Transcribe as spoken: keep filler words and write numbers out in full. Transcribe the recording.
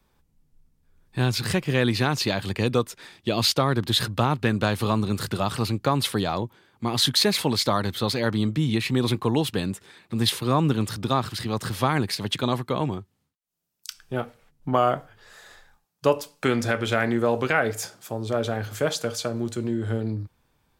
Ja, het is een gekke realisatie eigenlijk, hè? Dat je als start-up dus gebaat bent bij veranderend gedrag. Dat is een kans voor jou. Maar als succesvolle start-up zoals Airbnb, als je inmiddels een kolos bent, dan is veranderend gedrag misschien wel het gevaarlijkste wat je kan overkomen. Ja, maar dat punt hebben zij nu wel bereikt. Van zij zijn gevestigd, zij moeten nu hun